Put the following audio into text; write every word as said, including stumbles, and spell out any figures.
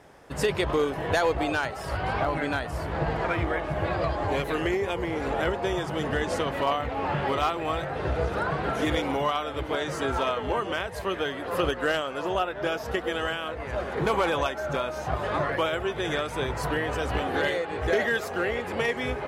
The ticket booth, that would be nice. That would be nice. How about you, Ray? Yeah, for me, I mean, everything has been great so far. What I want, getting more out of the place, is uh, more mats for the for the ground. There's a lot of dust kicking around. Nobody likes dust. But everything else, the experience has been great. Bigger screens, maybe.